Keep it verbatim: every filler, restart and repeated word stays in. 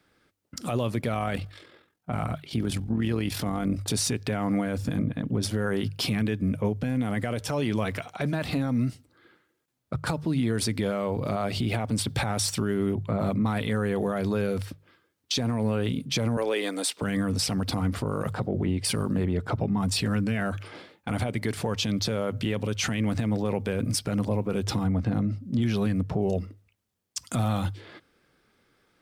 I love the guy. Uh, he was really fun to sit down with, and it was very candid and open. And I got to tell you, like, I met him a couple years ago. Uh, he happens to pass through uh, my area where I live generally, generally in the spring or the summertime for a couple weeks or maybe a couple months here and there. And I've had the good fortune to be able to train with him a little bit and spend a little bit of time with him, usually in the pool. Uh,